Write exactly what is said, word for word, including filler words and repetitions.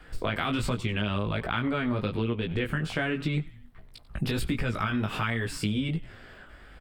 like, I'll just let you know, like, I'm going with a little bit different strategy just because I'm the higher seed.